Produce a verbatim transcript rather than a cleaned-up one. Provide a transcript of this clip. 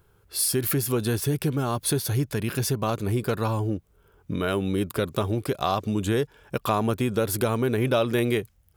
صرف اس وجہ سے کہ میں آپ سے صحیح طریقے سے بات نہیں کر رہا ہوں۔ میں امید کرتا ہوں کہ آپ مجھے اقامتی درس گاہ میں نہیں ڈال دیں گے۔